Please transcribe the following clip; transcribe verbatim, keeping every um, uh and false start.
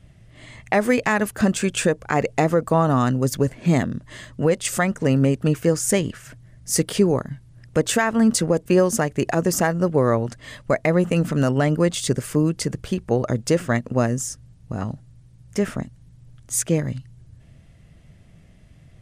Every out-of-country trip I'd ever gone on was with him, which frankly made me feel safe, secure. But traveling to what feels like the other side of the world, where everything from the language to the food to the people are different was, well, different, scary.